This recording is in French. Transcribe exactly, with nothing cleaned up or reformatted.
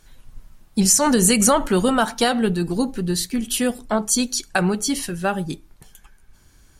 Ils sont des exemples remarquables de groupes de sculptures antiques à motifs variés.